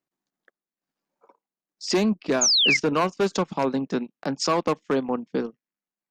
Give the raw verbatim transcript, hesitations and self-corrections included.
Saint Gia is northwest of Harlington and south of Raymondville.